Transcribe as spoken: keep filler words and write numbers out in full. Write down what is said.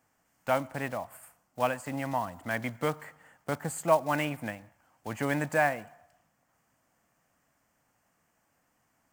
Don't put it off while it's in your mind. Maybe book, book a slot one evening or during the day.